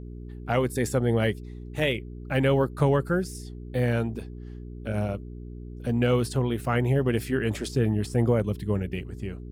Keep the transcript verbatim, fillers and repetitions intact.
I would say something like, hey, I know we're coworkers and uh, a no is totally fine here, but if you're interested and you're single, I'd love to go on a date with you.